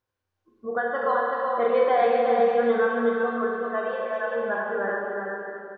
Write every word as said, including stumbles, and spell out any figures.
Bukatzeko, errieta egiten zion emakumezko politikari ezagun gazte bati.